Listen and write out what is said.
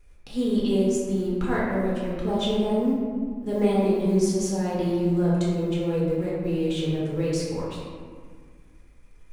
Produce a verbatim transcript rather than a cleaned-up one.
He is the partner of your pleasure, then? The man in whose society you love to enjoy the recreation of the racecourse?